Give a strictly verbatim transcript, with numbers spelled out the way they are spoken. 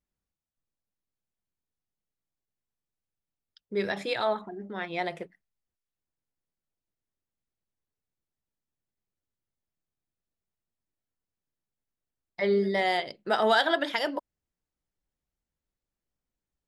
بيبقى فيه اه حاجات معينة كده. ال... ما هو اغلب الحاجات